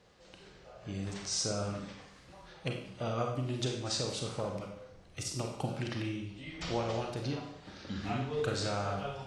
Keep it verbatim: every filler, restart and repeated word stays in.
It's um, it, uh, I've been enjoying myself so far, but it's not completely what I wanted yet, mm-hmm. because uh,